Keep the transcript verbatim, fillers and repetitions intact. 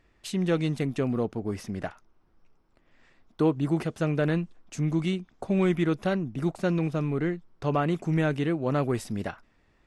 심적인 쟁점으로 보고 있습니다. 또 미국 협상단은 중국이 콩을 비롯한 미국산 농산물을 더 많이 구매하기를 원하고 있습니다.